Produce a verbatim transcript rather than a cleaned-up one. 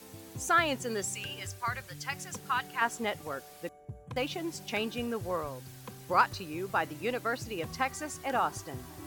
Science in the Sea is part of the Texas Podcast Network, the stations changing the world. Brought to you by the University of Texas at Austin.